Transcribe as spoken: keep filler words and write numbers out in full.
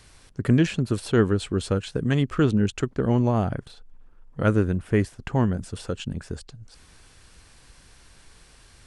The conditions of service were such that many prisoners took their own lives, rather than face the torments of such an existence.